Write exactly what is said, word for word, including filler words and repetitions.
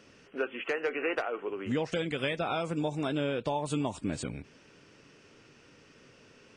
Sie stellen da Geräte auf, oder wie? Wir stellen Geräte auf und machen eine Tages- und Nachtmessung.